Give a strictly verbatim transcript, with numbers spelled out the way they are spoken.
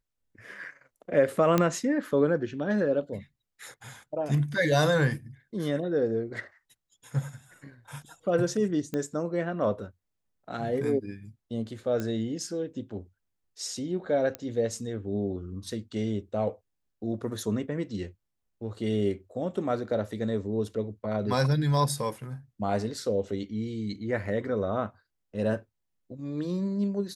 É, falando assim é fogo, né, bicho? Mas era, pô. Pra... Tem que pegar, né, velho? Tinha, né, doido? Fazer o serviço, né? Senão ganha nota. Aí eu Entendi. tinha que fazer isso, e, tipo, se o cara tivesse nervoso, não sei o que e tal, o professor nem permitia. Porque quanto mais o cara fica nervoso, preocupado, Mas o animal sofre, né? mais ele sofre. E, e a regra lá era o mínimo de